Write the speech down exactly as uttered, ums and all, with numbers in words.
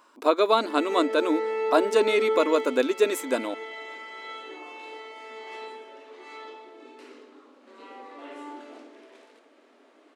ಭಗವಾನ್ ಹನುಮಂತನು ಅಂಜನೇರಿ ಪರ್ವತದಲ್ಲಿ ಜನಿಸಿದನು.